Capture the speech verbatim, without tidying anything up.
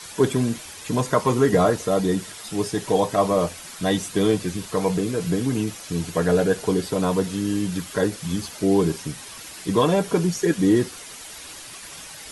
Pô, tinha, um, tinha umas capas legais, sabe? Aí se você colocava na estante, assim, ficava bem, bem bonito, assim. Tipo, a galera colecionava de, de ficar de expor, assim. Igual na época do C D.